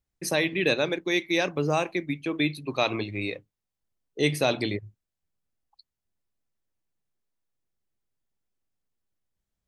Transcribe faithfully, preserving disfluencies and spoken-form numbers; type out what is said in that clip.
Decided है ना, मेरे को एक यार बाजार के बीचों बीच दुकान मिल गई है एक साल के लिए।